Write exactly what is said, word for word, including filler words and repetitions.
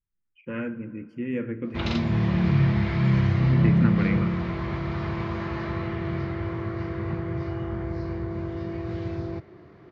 शायद नहीं देखी है या मेरे को देखनी है, देखना पड़ेगा।